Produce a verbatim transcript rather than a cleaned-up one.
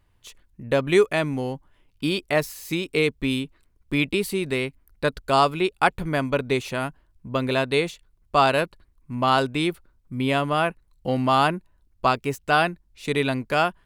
W M O E S C ਏ ਪੀ P T C ਦੇ ਤਤਕਾਵਲੀ ਅੱਠ member ਦੇਸ਼ਾਂ Bangladesh, Bharat, Maldives, Myanmar, Oman, Pakistan, Sri Lanka